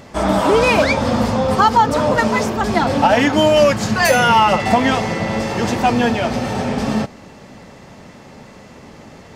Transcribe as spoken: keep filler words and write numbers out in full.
미니 사 번 천구백팔십삼 년. 아이고 진짜. 네. 성형 육십삼 년이요.